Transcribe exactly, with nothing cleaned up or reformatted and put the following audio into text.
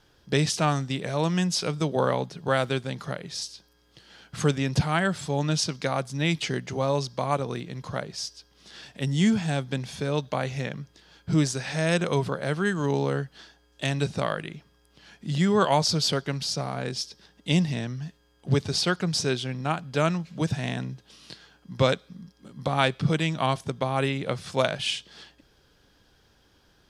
based on the elements of the world rather than Christ. For the entire fullness of God's nature dwells bodily in Christ, and you have been filled by him, who is the head over every ruler and authority. You are also circumcised in him with a circumcision not done with hand, but by putting off the body of flesh